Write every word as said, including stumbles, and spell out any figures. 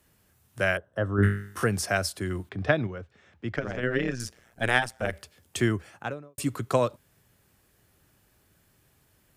that every prince has to contend with, because right. there is an aspect to, I don't know if you could call it